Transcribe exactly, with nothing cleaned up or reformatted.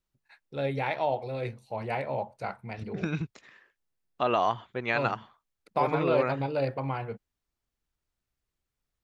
เลยย้ายออกเลยขอย้ายออกจากแมนยู อ๋อเหรอเป็นเอองั้นเหรอตอโอ้นนั้นเลยตอเพิ่งรู้นะนนั้นเลยประมาณแบบ